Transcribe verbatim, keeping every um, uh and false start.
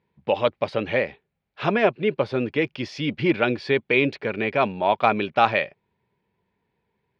بہت پسند ہے۔ ہمیں اپنی پسند کے کسی بھی رنگ سے پینٹ کرنے کا موقع ملتا ہے۔